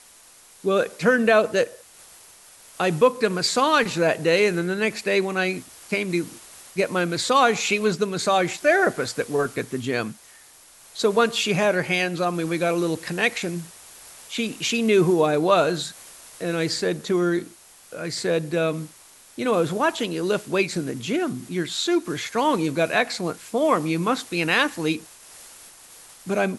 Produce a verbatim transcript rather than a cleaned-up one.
Well, it turned out that I booked a massage that day, and then the next day when I came to get my massage, she was the massage therapist that worked at the gym. So once she had her hands on me, we got a little connection. She she knew who I was, and I said to her, I said, um, you know, I was watching you lift weights in the gym. You're super strong. You've got excellent form. You must be an athlete. But I'm